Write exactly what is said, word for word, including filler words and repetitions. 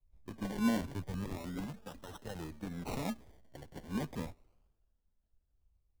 C'est également un compagnon en lui par Pascal Péluchon à la clarinette.